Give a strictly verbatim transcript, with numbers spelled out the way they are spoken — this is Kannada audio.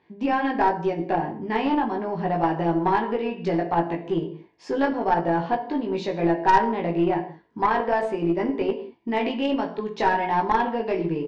ಧ್ಯಾನದಾದ್ಯಂತ ನಯನ ಮನೋಹರವಾದ ಮಾರ್ಗರೇಟ್ ಜಲಪಾತಕ್ಕೆ ಸುಲಭವಾದ ಹತ್ತು ನಿಮಿಷಗಳ ಕಾಲ್ನಡಿಗೆಯ ಮಾರ್ಗ ಸೇರಿದಂತೆ ನಡಿಗೆ ಮತ್ತು ಚಾರಣ ಮಾರ್ಗಗಳಿವೆ.